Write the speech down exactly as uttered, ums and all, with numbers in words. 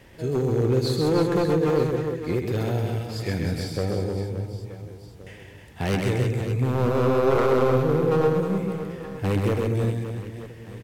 ለእሱ ክብር ጌታ ሲያነሳው አይገርምም አይገርምም